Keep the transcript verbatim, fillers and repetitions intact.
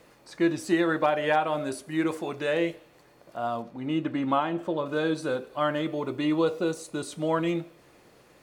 It's good to see everybody out on this beautiful day. Uh, we need to be mindful of those that aren't able to be with us this morning.